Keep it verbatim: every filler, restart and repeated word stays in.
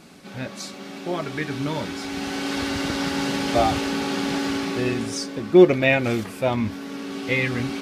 That's quite a bit of noise, but there's a good amount of um, air in